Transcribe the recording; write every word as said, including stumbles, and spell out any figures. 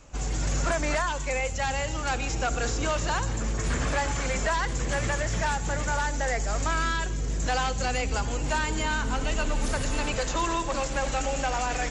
Però mira, el que veig ara és una vista preciosa, tranquil·litat. La veritat és que per una banda veig el mar, de l'altra veig la muntanya, el noi del meu costat és una mica xulo, posa els peus damunt de la barra